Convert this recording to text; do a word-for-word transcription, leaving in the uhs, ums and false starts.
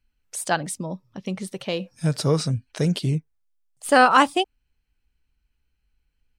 starting small, I think, is the key. That's awesome. Thank you. So I think